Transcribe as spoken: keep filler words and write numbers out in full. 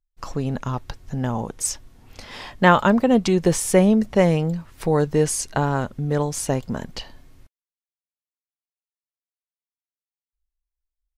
clean up the nodes. Now I'm going to do the same thing for this uh, middle segment.